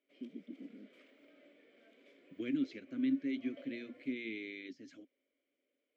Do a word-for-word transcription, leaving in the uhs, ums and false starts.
Bueno, ciertamente yo creo que se